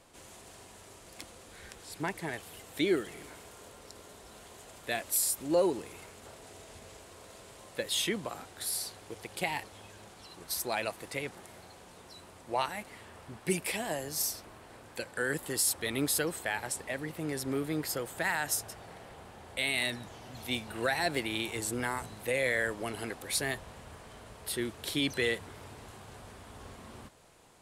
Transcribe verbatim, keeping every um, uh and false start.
It's my kind of theory that slowly that shoebox with the cat would slide off the table. Why? Because the earth is spinning so fast, everything is moving so fast, and the gravity is not there one hundred percent to keep it